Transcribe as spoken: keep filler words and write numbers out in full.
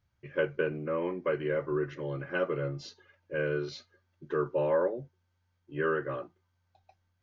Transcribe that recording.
had been known by the Aboriginal inhabitants as Derbarl Yerrigan.